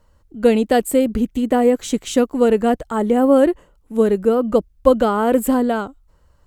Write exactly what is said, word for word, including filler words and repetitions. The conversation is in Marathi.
गणिताचे भीतीदायक शिक्षक वर्गात आल्यावर वर्ग गप्पगार झाला.